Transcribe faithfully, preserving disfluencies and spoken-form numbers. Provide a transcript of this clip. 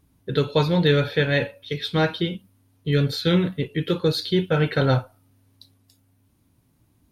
est au croisement des voies ferrées Pieksämäki–Joensuu et Äänekoski–Parikkala.